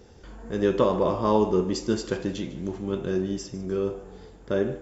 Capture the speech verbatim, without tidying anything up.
and they will talk about how the business strategic movement every single time